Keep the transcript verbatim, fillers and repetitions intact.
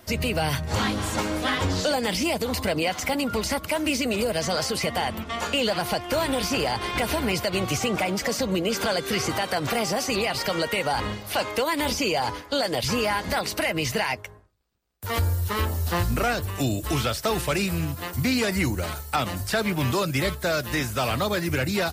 Positiva. L'energia d'uns premiats que han impulsat canvis i millores a la societat. I la de Factor Energia, que fa més de vint-i-cinc anys que subministra electricitat a empreses i llars com la teva. Factor Energia, l'energia dels Premis Drac. RAC u us està oferint Via Lliure, amb Xavi Bundó en directe des de la nova llibreria